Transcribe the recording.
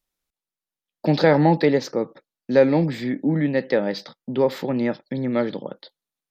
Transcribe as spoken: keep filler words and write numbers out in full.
Contrairement au télescope, la longue-vue ou lunette terrestre doit fournir une image droite.